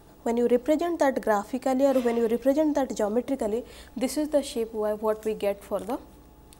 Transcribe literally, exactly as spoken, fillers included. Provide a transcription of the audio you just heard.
When you represent that graphically or when you represent that geometrically, this is the shape what we get for the